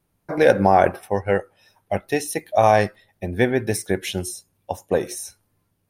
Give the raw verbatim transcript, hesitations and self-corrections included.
Widely admired for her artistic eye and vivid descriptions of place.